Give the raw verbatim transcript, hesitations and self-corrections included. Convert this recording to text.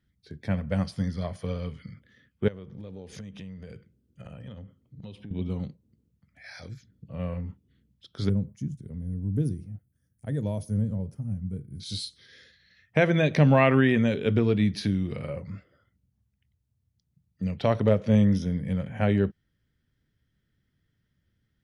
to kind of bounce things off of. And we have a level of thinking that, uh, you know, most people don't have um, because they don't choose to. I mean, we're busy. I get lost in it all the time, but it's just having that camaraderie and that ability to, um, you know, talk about things and, and how you're